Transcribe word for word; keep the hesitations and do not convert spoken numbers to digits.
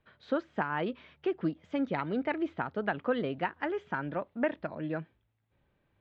Sossai, che qui sentiamo intervistato dal collega Alessandro Bertoglio.